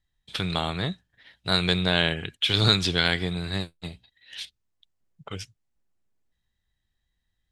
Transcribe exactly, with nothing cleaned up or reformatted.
싶은 마음에 나는 맨날 줄 서는 집에 가기는 해. 그래서